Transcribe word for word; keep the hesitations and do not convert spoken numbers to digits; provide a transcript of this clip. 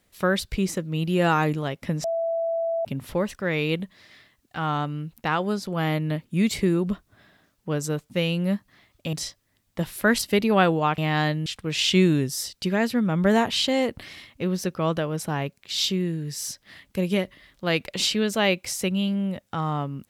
first piece of media I like consumed in fourth grade. Um, that was when YouTube was a thing, and the first video I watched was Shoes. Do you guys remember that shit? It was the girl that was like, shoes, gotta get, like, she was like singing um